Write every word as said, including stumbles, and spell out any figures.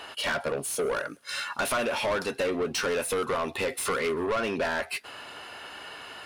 capital for him. I find it hard that they would trade a third round pick for a running back